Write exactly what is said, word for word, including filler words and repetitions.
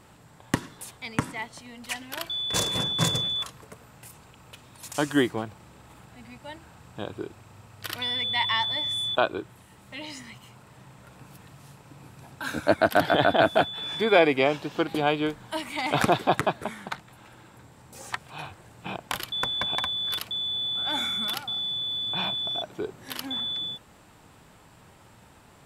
Any statue in general? A Greek one. A Greek one? Yeah, that's it. Or like that Atlas? Atlas. Like... Do that again, just put it behind you. Okay. That's it.